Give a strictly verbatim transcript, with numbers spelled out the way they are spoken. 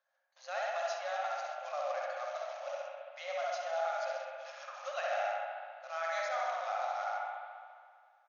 जाय मानसिया आंजों कलाबरेट खालामनांगौमोन बे मानसिया आंजों लोगोखौनो लाया रागा जाहांला आंहा